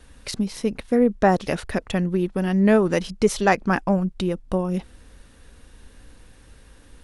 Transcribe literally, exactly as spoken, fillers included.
Makes me think very badly of Captain Reed when I know that he disliked my own dear boy.